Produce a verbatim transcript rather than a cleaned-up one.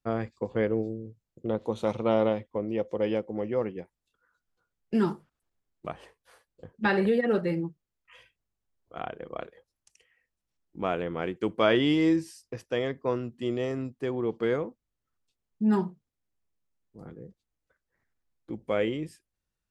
a escoger un- una cosa rara escondida por allá como Georgia. No, Vale, vale, yo ya lo tengo. vale, vale. Vale, Mari, ¿tu país está en el continente europeo? No, Vale. ¿Tu país